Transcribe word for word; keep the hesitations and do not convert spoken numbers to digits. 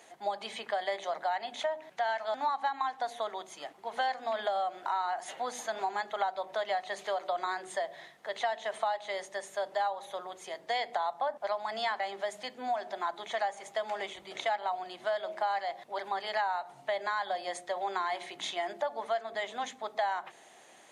modifică legi organice, dar nu aveam altă soluție. Guvernul a spus în momentul adoptării acestei ordonanțe că ceea ce face este să dea o soluție de etapă. România a investit mult în aducerea sistemului judiciar la un nivel în care urmărirea penală este una eficientă. Guvernul deci nu își putea